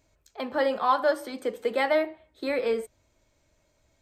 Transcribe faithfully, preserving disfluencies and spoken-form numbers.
And putting all those three tips together, here is